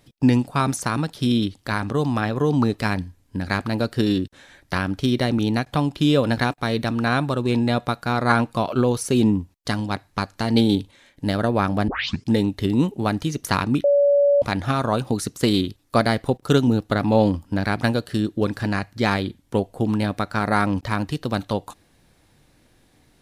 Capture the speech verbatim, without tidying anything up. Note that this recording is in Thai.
อีกหนึ่งความสามัคคีการร่วมไม้ร่วมมือกันนะครับนั่นก็คือตามที่ได้มีนักท่องเที่ยวนะครับไปดำน้ำบริเวณแนวปะการังเกาะโลซินจังหวัดปัตตานีในระหว่างวันที่หนึ่งถึงวันที่สิบสามมิถุนายนสองพันห้าร้อยหกสิบสี่ก็ได้พบเครื่องมือประมงนะครับนั่นก็คืออวนขนาดใหญ่ปกคลุมแนวปะการังทางทิศตะวันตก